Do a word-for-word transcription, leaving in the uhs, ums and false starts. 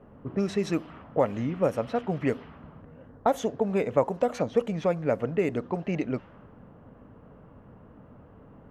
đầu tư xây dựng, quản lý và giám sát công việc. Áp dụng công nghệ vào công tác sản xuất kinh doanh là vấn đề được công ty điện lực